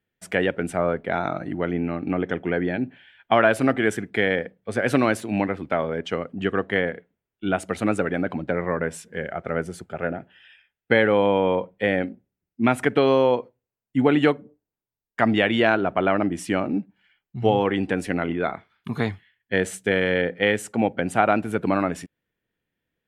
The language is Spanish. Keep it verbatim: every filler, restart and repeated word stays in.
que haya pensado de que ah, igual y no, no le calculé bien. Ahora, eso no quiere decir que... O sea, eso no es un buen resultado. De hecho, yo creo que las personas deberían de cometer errores eh, a través de su carrera. Pero eh, más que todo, igual y yo cambiaría la palabra ambición uh-huh. por intencionalidad. Ok. Este, es como pensar antes de tomar una decisión.